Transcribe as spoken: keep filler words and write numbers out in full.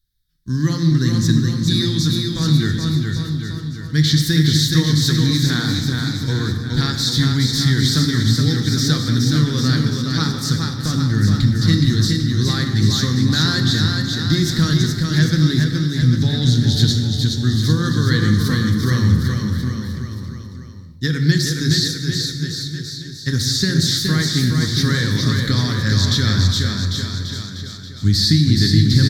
Rumblings and the peals of thunder makes you think of storms that we've had over the past few weeks here. Something has woken us up in the middle of the night with claps of thunder and continuous lightning. So imagine these kinds of heavenly convulsions just, just reverberating from the throne. Yet amidst this, in a sense, frightening portrayal of God as judge, we see that He